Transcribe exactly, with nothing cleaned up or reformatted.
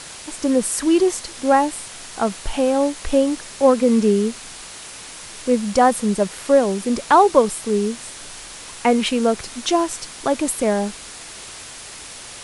dressed in the sweetest dress of pale pink organdy, with dozens of frills and elbow sleeves, and she looked just like a seraph.